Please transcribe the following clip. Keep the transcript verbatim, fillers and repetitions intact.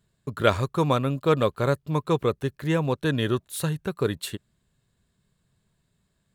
ଗ୍ରାହକମାନଙ୍କ ନକାରାତ୍ମକ ପ୍ରତିକ୍ରିୟା ମୋତେ ନିରୁତ୍ସାହିତ କରିଛି।